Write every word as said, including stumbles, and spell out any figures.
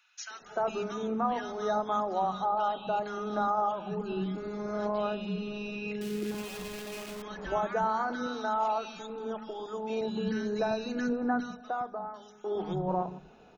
ابن مريم وآتيناه الإنجيل وجعلنا في قلوب الذين اتبعوه